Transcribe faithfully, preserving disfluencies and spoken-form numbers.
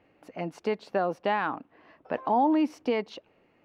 and stitch those down, but only stitch